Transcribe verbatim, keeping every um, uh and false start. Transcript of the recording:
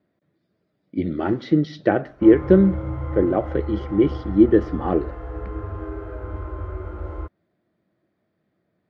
In manchen Stadtvierteln verlaufe ich mich jedes Mal.